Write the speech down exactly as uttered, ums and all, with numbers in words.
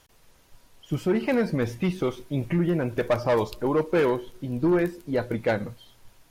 Sus orígenes mestizos incluyen antepasados europeos, hindúes y africanos.